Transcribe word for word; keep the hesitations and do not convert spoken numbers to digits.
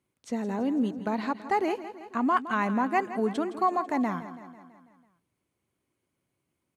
ᱪᱟᱞᱟᱣᱮᱱ ᱢᱤᱫ ᱵᱟᱨ ᱦᱟᱯᱛᱟ ᱨᱮ ᱟᱢᱟᱜ ᱟᱭᱢᱟ ᱜᱟᱱ ᱳᱡᱚᱱ ᱠᱚᱢ ᱟᱠᱟᱱᱟ !